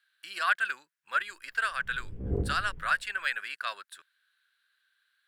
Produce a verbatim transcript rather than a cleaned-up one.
ఈ ఆటలు మరియు ఇతర ఆటలు చాలా ప్రాచీనమైనవి కావచ్చు.